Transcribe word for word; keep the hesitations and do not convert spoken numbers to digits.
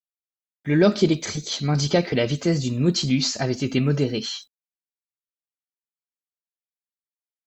Le loch électrique m'indiqua que la vitesse du Nautilus avait été modérée.